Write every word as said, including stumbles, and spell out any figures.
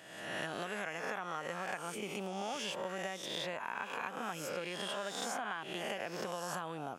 nového redaktora mladého, tak vlastne ty mu môžeš povedať, že ak, ako má históriu ten človek, čo sa má pýtať, aby to bolo zaujímavé.